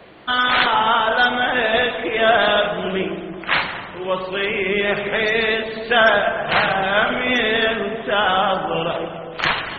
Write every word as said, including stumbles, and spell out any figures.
عالمك يا ابني وصيح السهم ينتظرك